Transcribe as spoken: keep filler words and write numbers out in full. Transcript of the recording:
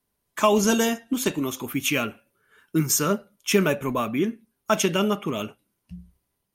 Cauzele nu se cunosc oficial, însă, cel mai probabil, a cedat natural.